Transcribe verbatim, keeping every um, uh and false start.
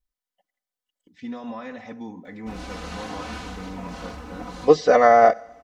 في نوع معين احبه اجيبه من بره، نوع معين احبه اجيبه من بره. بص انا